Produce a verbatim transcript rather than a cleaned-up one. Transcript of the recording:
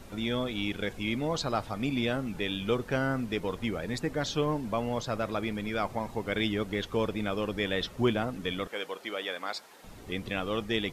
Y recibimos a la familia del Lorca Deportiva. En este caso vamos a dar la bienvenida a Juanjo Carrillo, que es coordinador de la escuela del Lorca Deportiva y además entrenador del equipo.